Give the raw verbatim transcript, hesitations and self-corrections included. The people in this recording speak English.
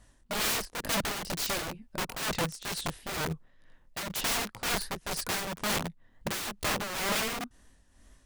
He asked the company to tea, acquaintance just a few, and chatted close with this golden queen, not double Mario.